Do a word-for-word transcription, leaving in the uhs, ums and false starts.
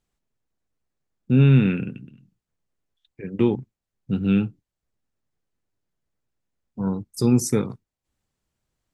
嗯，原路，嗯哼，嗯，棕色。